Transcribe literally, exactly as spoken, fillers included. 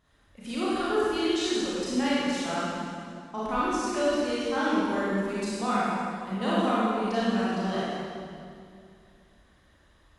If you will come with me to Chiswick tonight, Miss John, I'll promise to go to the Italian garden with you tomorrow, and no harm will be done by delay.